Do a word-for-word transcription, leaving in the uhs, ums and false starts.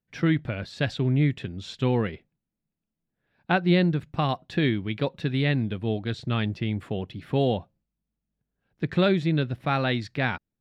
Trooper Cecil Newton's story. At the end of part two, we got to the end of August nineteen forty-four. The closing of the Falaise Gap